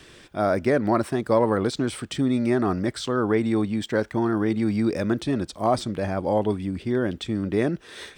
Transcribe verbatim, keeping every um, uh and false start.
Uh, again, want to thank all of our listeners for tuning in on Mixlr, Radio U Strathcona, Radio U Edmonton. It's awesome to have all of you here and tuned in.